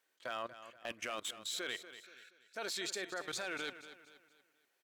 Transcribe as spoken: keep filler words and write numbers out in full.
Town, and Johnson City. Tennessee State Representative